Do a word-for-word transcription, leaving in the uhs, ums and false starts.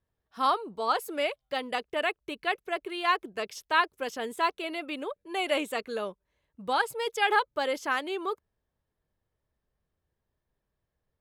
हम बसमे कंडक्टरक टिकट प्रक्रियाक दक्षताक प्रशंसा केने बिनु नहि रहि सकलहुँ। बसमे चढ़ब परेशानी मुक्त